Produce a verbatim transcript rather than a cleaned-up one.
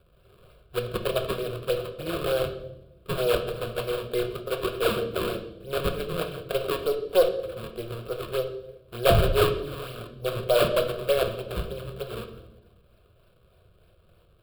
las informaciones operativas, como el acompañamiento de este proceso de salud. Finalmente no es un proceso corto, sino que es un proceso largo y bueno, para participar en